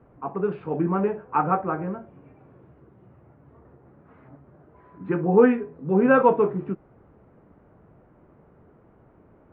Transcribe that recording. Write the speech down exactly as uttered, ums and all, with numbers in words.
আপনাদের স্বাভিমানে আঘাত লাগে না? যে বহিরাগত কিছু